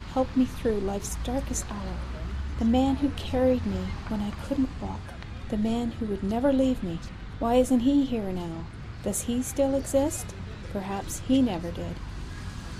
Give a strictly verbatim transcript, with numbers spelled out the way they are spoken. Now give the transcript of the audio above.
helped me through life's darkest hour, the man who carried me when I couldn't walk, the man who would never leave me. Why isn't he here now? Does he still exist? Perhaps he never did.